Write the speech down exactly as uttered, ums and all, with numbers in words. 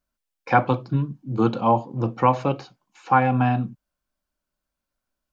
Capleton wird auch „The Prophet“, „Fireman“